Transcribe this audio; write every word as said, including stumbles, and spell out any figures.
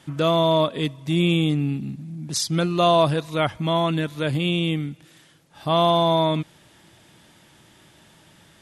داء الدین. بسم الله الرحمن الرحیم. حام